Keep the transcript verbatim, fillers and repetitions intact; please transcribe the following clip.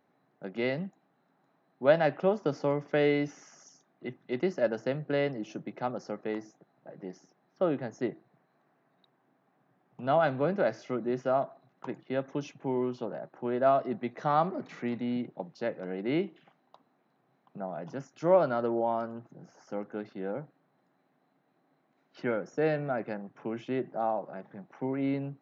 Again, when I close the surface, if it is at the same plane, it should become a surface like this. So you can see. Now I'm going to extrude this out. Click here, push pull, so that I pull it out. It becomes a three D object already. Now I just draw another one, a circle here. Here, same, I can push it out, I can pull in.